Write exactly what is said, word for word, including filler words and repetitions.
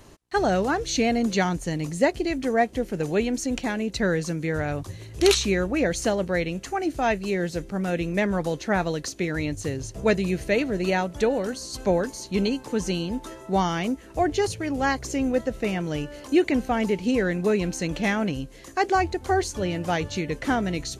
Hello, I'm Shannon Johnson, Executive Director for the Williamson County Tourism Bureau. This year, we are celebrating twenty-five years of promoting memorable travel experiences. Whether you favor the outdoors, sports, unique cuisine, wine, or just relaxing with the family, you can find it here in Williamson County. I'd like to personally invite you to come and experience